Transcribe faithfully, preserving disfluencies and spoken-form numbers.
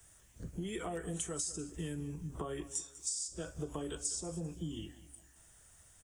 We are interested in byte, the byte at seven E.